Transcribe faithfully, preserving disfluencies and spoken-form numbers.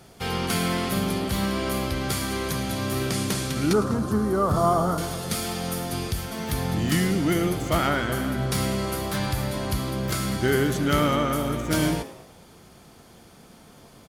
Look into your heart, you will find there's nothing